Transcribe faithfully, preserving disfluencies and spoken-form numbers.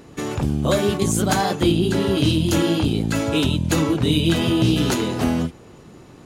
Ой, без воды и туды.